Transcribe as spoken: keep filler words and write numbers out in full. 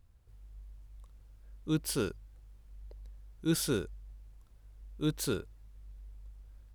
打つ、打つ、打つ。